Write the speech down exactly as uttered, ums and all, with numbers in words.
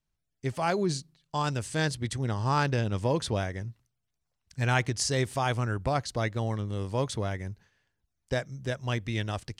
if I was on the fence between a Honda and a Volkswagen, and I could save five hundred bucks by going into the Volkswagen, that that might be enough to